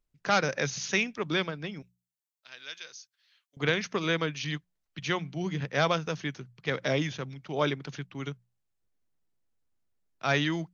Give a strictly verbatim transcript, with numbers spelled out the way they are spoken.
Cara, é sem problema nenhum. A realidade é essa. O grande problema de pedir hambúrguer é a batata frita. Porque é isso, é muito óleo, é muita fritura. Aí o